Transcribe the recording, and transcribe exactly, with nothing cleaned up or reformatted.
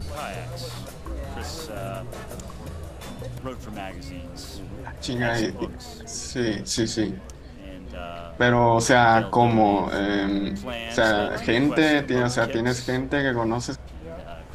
kayaks. Chris uh, wrote for magazines. Chinga, sí, sí, sí. Pero, o sea, como, eh, o sea, gente, tiene, o sea, tienes gente que conoces